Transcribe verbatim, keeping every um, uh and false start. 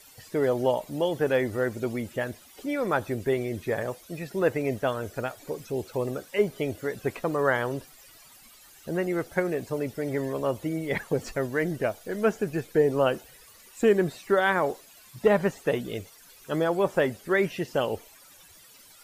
Story a lot, mulled it over over the weekend. Can you imagine being in jail and just living and dying for that futsal tournament, aching for it to come around? And then your opponent's only bringing Ronaldinho as a ringer. It must have just been like seeing him straight out. Devastating. I mean, I will say, brace yourself.